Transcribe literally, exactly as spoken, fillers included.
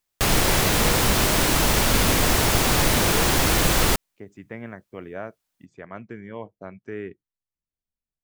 que existen en la actualidad y se ha mantenido bastante